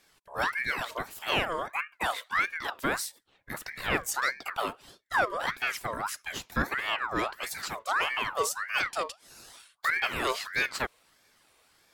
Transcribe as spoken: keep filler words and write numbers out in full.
Was? Auf dem Herzen, aber da Wort, was vor uns gesprochen haben wird, was ich schon zwei Mal wissen hättet. Dann höre ich mir zu.